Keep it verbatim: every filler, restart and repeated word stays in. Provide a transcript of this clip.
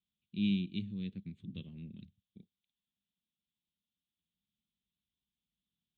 ايه ايه هواياتك المفضلة عموما؟